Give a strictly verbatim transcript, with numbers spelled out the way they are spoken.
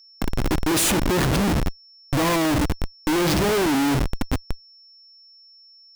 je me suis perdu dans les jeunes